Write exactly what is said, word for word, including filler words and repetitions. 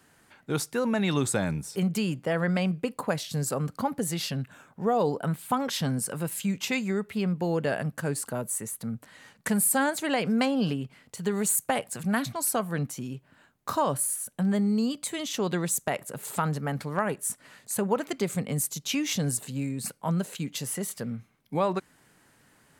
There are still many loose ends. Indeed, there remain big questions on the composition, role and functions of a future European border and Coast Guard system. Concerns relate mainly to the respect of national sovereignty, costs and the need to ensure the respect of fundamental rights. So what are the different institutions' views on the future system? Well, the